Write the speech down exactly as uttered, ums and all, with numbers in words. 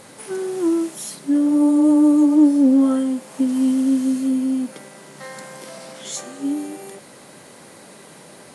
of snow white feet. She